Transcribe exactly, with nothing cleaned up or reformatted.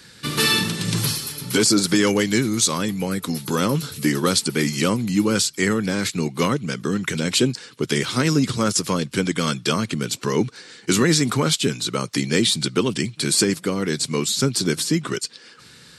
This is V O A News. I'm Michael Brown. The arrest of a young U S Air National Guard member in connection with a highly classified Pentagon documents probe is raising questions about the nation's ability to safeguard its most sensitive secrets.